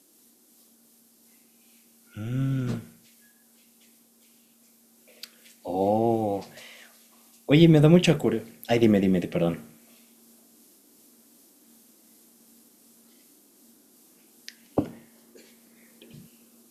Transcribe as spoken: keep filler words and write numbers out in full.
Mm. Oh. Oye, me da mucha curiosidad. Ay, dime, dime, di- perdón.